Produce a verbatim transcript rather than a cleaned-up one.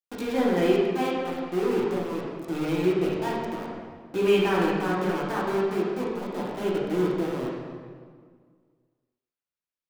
就认为该哺乳动物起源于北半球，因为那里发现了大多数不同种类的哺乳动物。